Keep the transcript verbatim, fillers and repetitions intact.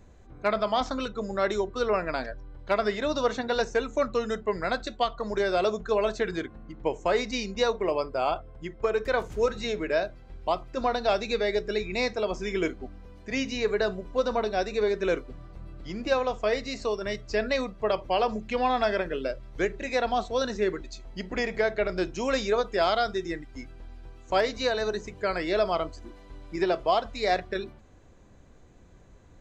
கடந்த மாசங்களுக்கு முன்னாடி ஒப்புதல் வழங்கினாங்க. கடந்த இருபது வருஷங்கள்ல செல்போன் தொழில்நுட்பம் நினைச்சு பார்க்க முடியாத அளவுக்கு வளர்ச்சி அடைஞ்சிருக்கு. இப்போ ஃபைவ் ஜி இந்தியாவுக்குள்ள வந்தா இப்ப இருக்கிற ஃபோர் ஜியை விட பத்து மடங்கு அதிக வேகத்துல இணையதள வசதிகள் இருக்கும். த்ரீ ஜியை விட முப்பது மடங்கு அதிக வேகத்துல இருக்கும். இந்தியாவில் ஃபைவ் ஜி சோதனை சென்னை உட்பட பல முக்கியமான நகரங்கள்ல வெற்றிகரமா சோதனை செய்யப்பட்டுச்சு. இப்படி இருக்க கடந்த ஜூலை இருபத்தி ஆறாம் தேதி அன்னைக்கு ஃபைவ் ஜி அலைவரிசைக்கான ஏலம் ஆரம்பிச்சது. இதுல பாரதி ஏர்டெல்,